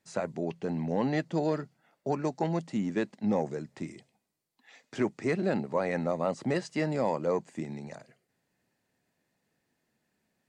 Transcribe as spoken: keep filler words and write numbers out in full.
pansarbåten Monitor och lokomotivet Novelty. Propellen var en av hans mest geniala uppfinningar.